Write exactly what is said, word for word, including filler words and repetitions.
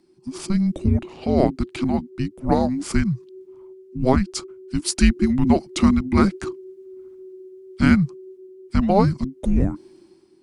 the thing called hard that cannot be ground thin. White, if steeping will not turn it black. And am I a gore?